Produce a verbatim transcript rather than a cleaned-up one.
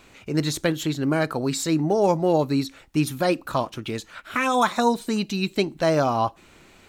in the dispensaries in America, we see more and more of these, these vape cartridges. How healthy do you think they are?